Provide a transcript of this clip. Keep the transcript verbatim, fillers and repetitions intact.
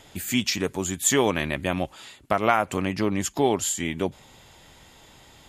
difficile posizione, ne abbiamo parlato nei giorni scorsi, dopo